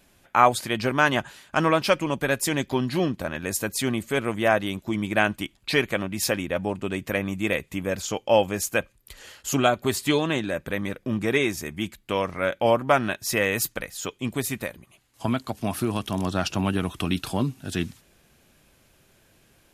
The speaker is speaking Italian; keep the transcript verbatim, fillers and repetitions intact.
Austria e Germania hanno lanciato un'operazione congiunta nelle stazioni ferroviarie in cui i migranti cercano di salire a bordo dei treni diretti verso ovest. Sulla questione il premier ungherese Viktor Orbán si è espresso in questi termini. Ha megkapom a fölhatalmazást a magyaroktól itthon, ez egy